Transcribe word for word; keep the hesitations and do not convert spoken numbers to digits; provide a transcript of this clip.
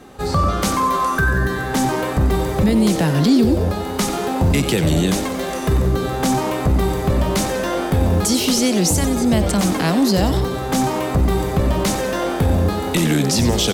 Mené par Lilou et Camille. Diffusé le samedi matin à onze heures et le dimanche